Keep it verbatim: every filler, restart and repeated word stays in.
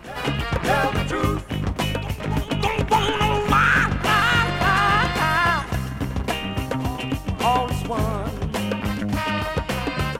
Tell the truth. Don't wanna lie, lie, lie, lie. All is one.